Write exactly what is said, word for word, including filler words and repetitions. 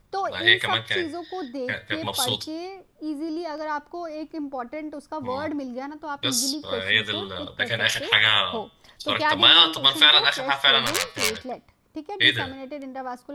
तो इन هيك सब كمان كانت चीज़ों को देख كانت के, كانت पढ़ مبسوطة. के इज़िली अगर आपको एक इम्पोर्टेंट उसका वर्ड اه मिल गया ना, तो आप بس इज़िली क्वेश्चन فهي दي को ال- टिक ده कर كان اخر सकते حاجة हो. तो اتفرجت. क्या طب देंगे ما हम طب ما क्वेश्चन فعلا को? اخر حاجة فعلا انا प्लेटलेट, प्लेटलेट, ठीक है, ايه ده؟ डिसएमिनेटेड इंट्रावास्कुलर